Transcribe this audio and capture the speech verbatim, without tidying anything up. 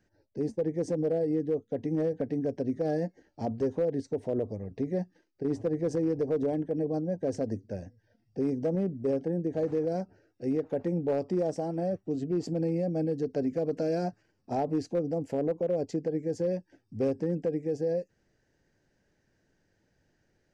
तो इस तरीके से मेरा ये जो कटिंग है, कटिंग का तरीका है, आप देखो और इसको फॉलो करो, ठीक है। तो इस तरीके से ये देखो ज्वाइंट करने के बाद में कैसा दिखता है, तो एकदम ही बेहतरीन दिखाई देगा। ये कटिंग बहुत ही आसान है, कुछ भी इसमें नहीं है। मैंने जो तरीका बताया आप इसको एकदम फॉलो करो अच्छी तरीके से, बेहतरीन तरीके से।